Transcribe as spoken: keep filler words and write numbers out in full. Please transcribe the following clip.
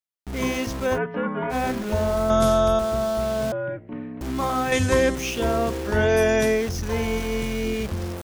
is better than life. My lips shall praise thee,